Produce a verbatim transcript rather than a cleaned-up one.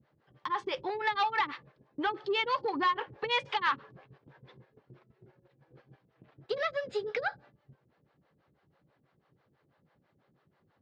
Hace una hora. No quiero jugar pesca. ¿Tienes un cinco?